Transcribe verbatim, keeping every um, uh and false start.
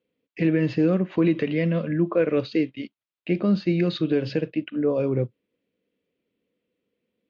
El vencedor fue el italiano Luca Rossetti, que consiguió su tercer título europeo.